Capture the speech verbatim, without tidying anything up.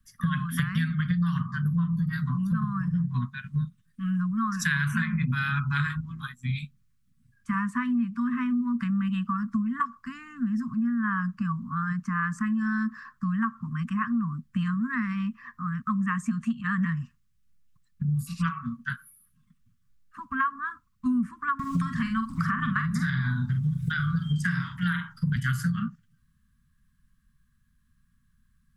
Tức là phải kiêng mấy cái ngọt thôi đúng không? Tôi nghe bảo không có đồ ngọt nữa đúng không? Ừ, đúng rồi. Trà xanh thì bà bà hay mua loại gì? Trà xanh thì tôi hay mua cái mấy cái gói túi lọc ấy, ví dụ như là kiểu uh, trà xanh uh, túi lọc của mấy cái hãng nổi tiếng này, uh, ông già siêu thị ở đây. Phúc Long đúng không? Phúc Long á? Ừ, Phúc Long tôi thấy nó cũng khá là mát. Trà trà ấp lại, không phải trà sữa.